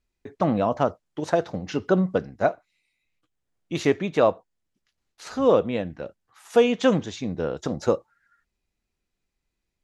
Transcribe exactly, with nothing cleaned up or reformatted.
动摇他独裁统治根本的一些比较侧面的非政治性的政策，